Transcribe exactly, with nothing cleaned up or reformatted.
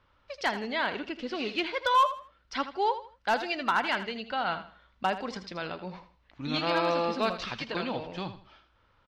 있지 않느냐 이렇게 계속 얘기를 해도 자꾸 나중에는 말이 안 되니까 말꼬리 잡지 말라고. 우리나라가 자치권이 없죠.